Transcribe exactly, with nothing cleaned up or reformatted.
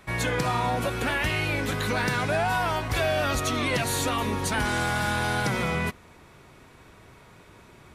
Till all the pain's a cloud of dust, yes, sometimes.